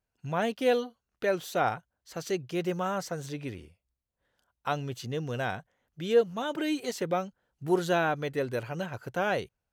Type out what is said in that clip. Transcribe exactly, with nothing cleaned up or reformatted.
Michael फेल्प्सआ सासे गेदेमा सानस्रिगिरि। आं मिथिनो मोना बियो माब्रै एसेबां बुरजा मेडेल देरहानो हाखोथाय!